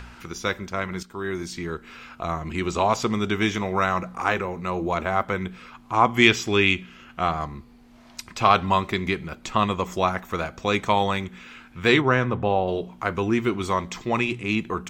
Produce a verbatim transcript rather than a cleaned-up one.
for the second time in his career this year. Um, he was awesome in the divisional round. I don't know what happened. Obviously, um, Todd Monken getting a ton of the flack for that play calling. They ran the ball, I believe it was on twenty-eight or